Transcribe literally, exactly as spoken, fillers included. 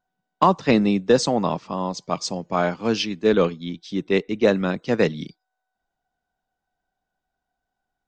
Entraîné dès son enfance par son père Roger Deslauriers qui était également cavalier.